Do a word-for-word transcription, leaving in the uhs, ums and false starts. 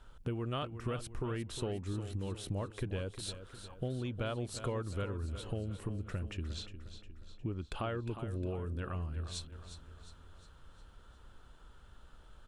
They were not dress parade soldiers nor smart cadets, only battle-scarred veterans home from the trenches, with a tired look of war in their eyes.